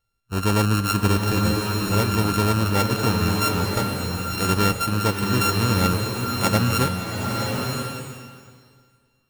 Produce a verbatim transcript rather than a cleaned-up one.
Hocalarımız bizi bırakıyorlar. Herhalde hocalarımız verdik olmuyor. Öyle de yaptığımızı hatırlıyorsun değil mi yani? Adam bize